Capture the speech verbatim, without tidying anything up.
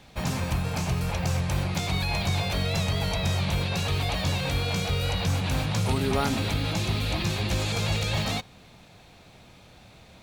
オールワン